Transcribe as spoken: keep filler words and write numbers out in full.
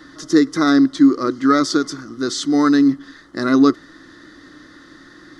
to take time to address it this morning, and I look